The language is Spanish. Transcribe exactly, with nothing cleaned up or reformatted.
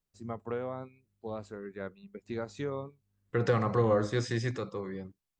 Si me aprueban, puedo hacer ya mi investigación. Pero te van a probar sí o sí si está todo bien.